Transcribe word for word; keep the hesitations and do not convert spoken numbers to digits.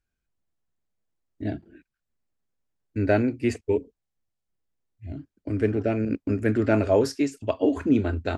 Ja. Und dann gehst du ja, und wenn du dann und wenn du dann rausgehst, aber auch niemand da